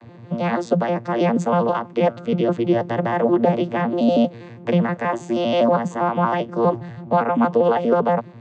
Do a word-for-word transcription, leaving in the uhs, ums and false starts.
ya, supaya kalian selalu update video-video terbaru dari kami. Terima kasih. Wassalamualaikum warahmatullahi wabarakatuh.